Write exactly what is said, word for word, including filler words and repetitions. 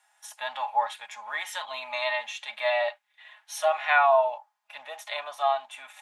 Spindlehorse, which recently managed to get, somehow convinced Amazon to